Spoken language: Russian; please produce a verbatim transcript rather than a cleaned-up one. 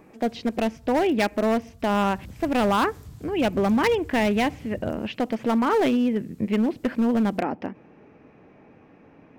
Достаточно простой, я просто соврала. Ну, я была маленькая, я что-то сломала и вину спихнула на брата.